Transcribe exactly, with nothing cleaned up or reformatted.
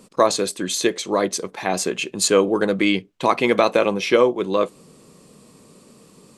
process through six rites of passage. And so we're going to be talking about that on the show. Would love